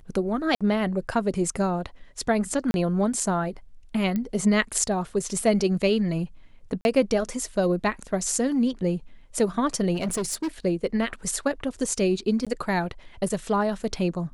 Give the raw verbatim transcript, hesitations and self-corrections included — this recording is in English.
But the one-eyed man recovered his guard, sprang suddenly on one side, and, as Nat's staff was descending vainly, the beggar dealt his foe a back thrust so neatly, so heartily and so swiftly that Nat was swept off the stage into the crowd as a fly off a table.